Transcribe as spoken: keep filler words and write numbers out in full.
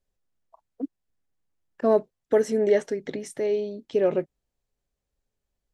como por si un día estoy triste y quiero